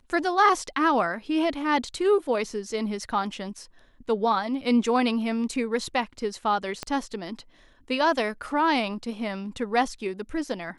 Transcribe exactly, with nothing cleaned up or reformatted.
For the last hour he had had two voices in his conscience, the one enjoining him to respect his father's testament, the other crying to him to rescue the prisoner.